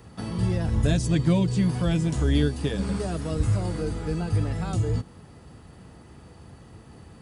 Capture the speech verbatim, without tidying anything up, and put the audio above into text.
Yeah. That's the go-to present for your kid. Yeah, but it's all that they're not gonna have it.